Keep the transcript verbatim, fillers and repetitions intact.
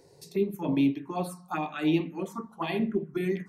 thing for me, because uh, I am also trying to build